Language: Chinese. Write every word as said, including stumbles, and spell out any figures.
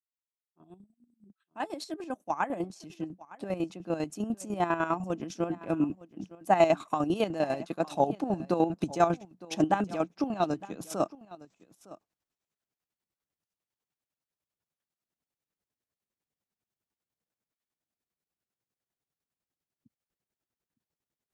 哦，而且是不是华人其实对这个经济啊，或者说，嗯，在行业的这个头部都比较承担比较重要的角色。